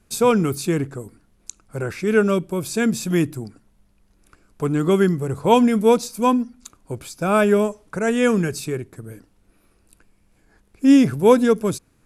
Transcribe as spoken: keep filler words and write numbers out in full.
solnu crkvu, rašireno po vsem svetu. Pod njegovim vrhovnim vodstvom obstajajo krajevne cerkve, ki jih vodijo po